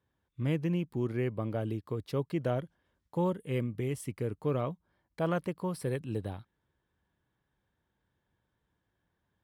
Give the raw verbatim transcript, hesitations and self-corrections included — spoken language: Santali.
ᱢᱮᱫᱽᱱᱤᱯᱩᱨ ᱨᱮ ᱵᱟᱝᱟᱞᱤ ᱠᱚ ᱪᱳᱣᱠᱤᱫᱟᱨ ᱠᱚᱨ ᱮᱢ ᱵᱮᱼᱥᱤᱠᱟᱹᱨ ᱠᱚᱨᱟᱣ ᱛᱟᱞᱟᱛᱮᱠᱚ ᱥᱮᱞᱮᱫ ᱞᱮᱫᱟ ᱾